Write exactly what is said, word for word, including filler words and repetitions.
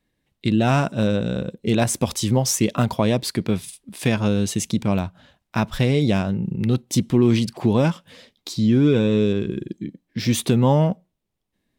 Et là, euh, et là sportivement, c'est incroyable ce que peuvent faire euh, ces skippers-là. Après, il y a une autre typologie de coureurs qui, eux, euh, justement,